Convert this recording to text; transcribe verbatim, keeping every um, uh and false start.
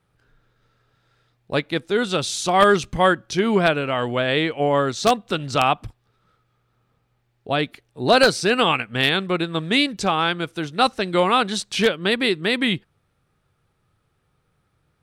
Like if there's a SARS part two headed our way or something's up, like let us in on it, man. But in the meantime, if there's nothing going on, just chill. Maybe, maybe,